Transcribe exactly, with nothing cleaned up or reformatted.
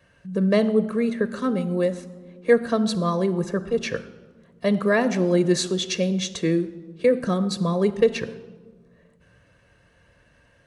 The men would greet her coming with, "Here comes Molly with her pitcher," and gradually this was changed to, "Here comes Molly Pitcher."